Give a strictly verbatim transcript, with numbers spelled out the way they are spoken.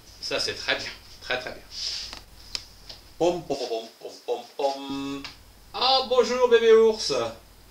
Ça, c'est très bien. Très, très bien. Pom, pom, pom, pom, pom, pom. Ah, bonjour, bébé ours.